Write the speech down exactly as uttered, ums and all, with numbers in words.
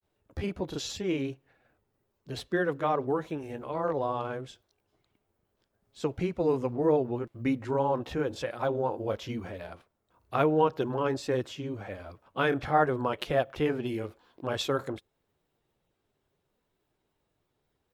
people to see the Spirit of God working in our lives, so people of the world will be drawn to it and say, I want what you have. I want the mindset you have. I am tired of my captivity of my circumstances.